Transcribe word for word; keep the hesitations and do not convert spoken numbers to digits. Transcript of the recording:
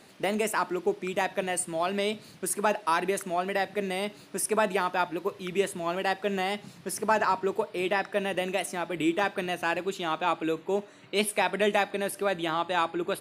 then guys आप लोग को पी टाइप करना है स्मॉल में, उसके बाद आर बी स्मॉल में टाइप करना है, उसके बाद यहाँ पे आप लोग को ई बी स्मॉल में टाइप करना है, उसके बाद आप लोग को ए टाइप करना है, देन गाइस यहाँ पे डी टाइप करना है, सारे कुछ यहाँ पे आप लोग को एस कैपिटल टाइप करना है, उसके बाद यहाँ पे आप लोग को